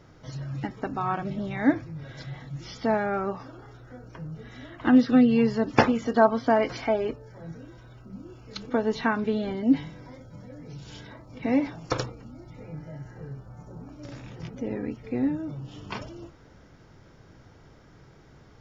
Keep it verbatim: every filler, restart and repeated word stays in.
at the bottom here. So I'm just going to use a piece of double-sided tape for the time being. Okay. There we go.